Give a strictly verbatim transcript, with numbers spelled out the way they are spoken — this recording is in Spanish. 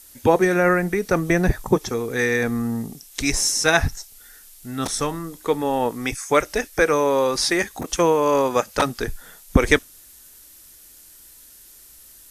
Pop y el R and B también escucho. Em, quizás no son como mis fuertes, pero sí escucho bastante. Por ejemplo,